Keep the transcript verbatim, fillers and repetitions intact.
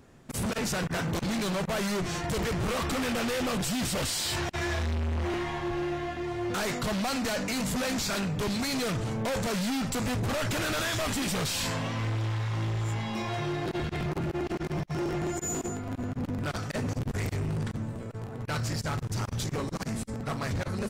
influence and that dominion over you to be broken in the name of Jesus. I command their influence and dominion over you to be broken in the name of Jesus. Now anything that is attached to your life that my Heavenly